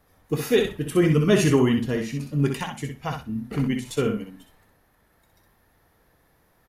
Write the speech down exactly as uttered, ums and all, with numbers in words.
The fit between the measured orientation and the captured pattern can be determined.